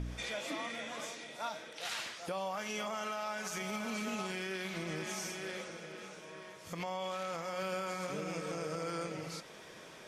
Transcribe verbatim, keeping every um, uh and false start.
يا أيها العزيز ما